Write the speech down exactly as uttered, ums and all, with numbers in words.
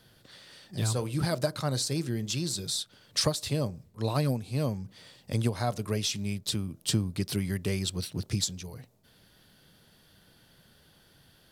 And yeah. so you have that kind of Savior in Jesus. Trust him, rely on him, and you'll have the grace you need to to get through your days with, with peace and joy.